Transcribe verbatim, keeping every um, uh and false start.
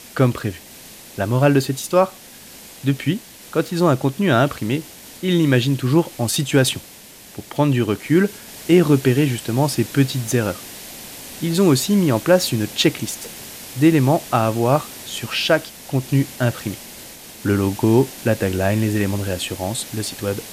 comme prévu. La morale de cette histoire ? Depuis, quand ils ont un contenu à imprimer, ils l'imaginent toujours en situation, pour prendre du recul et repérer justement ces petites erreurs. Ils ont aussi mis en place une checklist d'éléments à avoir sur chaque contenu imprimé. Le logo, la tagline, les éléments de réassurance, le site web,